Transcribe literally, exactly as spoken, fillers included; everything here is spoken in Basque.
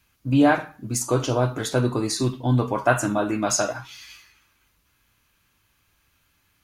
Bihar bizkotxo bat prestatuko dizut ondo portatzen baldin bazara.